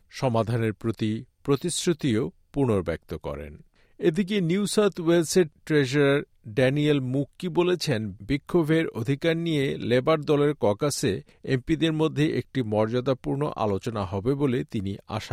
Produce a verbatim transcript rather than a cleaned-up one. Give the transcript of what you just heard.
সমাধানের প্রতি প্রতিশ্রুতিও পুনর্ব্যক্ত করেন। এদিকে নিউ সাউথ ওয়েলসের ট্রেজারার ড্যানিয়েল মুক্কি বলেছেন, বিক্ষোভের অধিকার নিয়ে লেবার দলের ককাসে এমপিদের মধ্যে একটি মর্যাদাপূর্ণ আলোচনা হবে বলে তিনি আশা